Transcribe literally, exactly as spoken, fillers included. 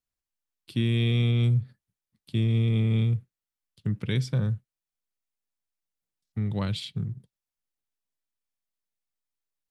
¿Qué, qué, qué empresa? En Washington.